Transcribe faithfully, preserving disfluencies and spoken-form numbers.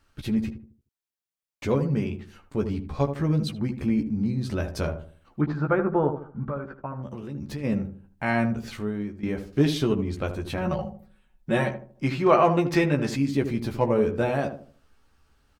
opportunity. Join me for the Podfluence Weekly newsletter, which is available both on LinkedIn and through the official newsletter channel. Now, if you are on LinkedIn and it's easier for you to follow there,